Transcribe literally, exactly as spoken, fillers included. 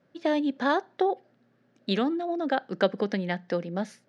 みたいにパーッといろんなものが浮かぶことになっております。